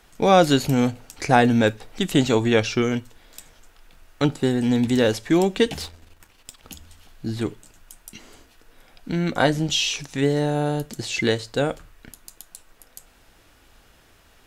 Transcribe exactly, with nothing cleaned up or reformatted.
Oh, es ist eine kleine Map. Die finde ich auch wieder schön. Und wir nehmen wieder das Pyro-Kit. So. Hm, Eisenschwert ist schlechter.